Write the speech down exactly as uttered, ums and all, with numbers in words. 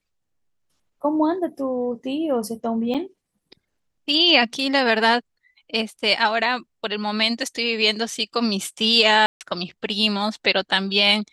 ¿Cómo anda tus tíos? ¿Están bien? Sí, aquí la verdad, este, ahora por el momento estoy viviendo así con mis tías, con mis primos, pero también